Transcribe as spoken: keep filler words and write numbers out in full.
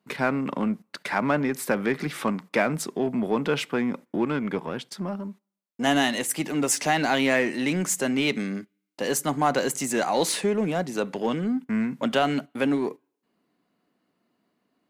kann. Und kann man jetzt da wirklich von ganz oben runterspringen, ohne ein Geräusch zu machen? Nein, nein, es geht um das kleine Areal links daneben. Da ist nochmal, da ist diese Aushöhlung, ja, dieser Brunnen. Mhm. Und dann, wenn du